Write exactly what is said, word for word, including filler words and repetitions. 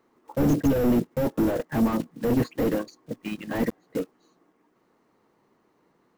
particularly popular among legislators in the United States.